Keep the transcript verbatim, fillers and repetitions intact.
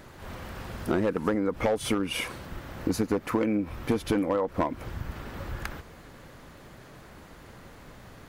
I had to bring the pulsers. This is a twin piston oil pump.